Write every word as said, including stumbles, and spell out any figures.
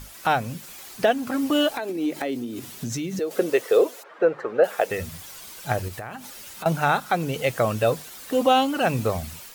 आं दानफ्रोमबो आंनि आयनि जि जौखोन्दोखौ दोनथुमनो हादों आरो दा आंहा आंनि एकाउन्टआव गोबां रां दं।